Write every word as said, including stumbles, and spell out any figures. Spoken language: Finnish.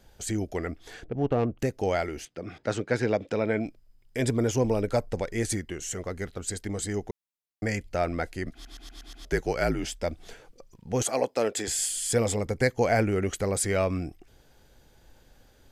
Siukonen. Me puhutaan tekoälystä. Tässä on käsillä tällainen ensimmäinen suomalainen kattava esitys, jonka on kirjoittanut siis Timo Siukonen Neittaanmäki tekoälystä. Voisi aloittaa nyt siis sellaisella, että tekoäly on yksi tällaisia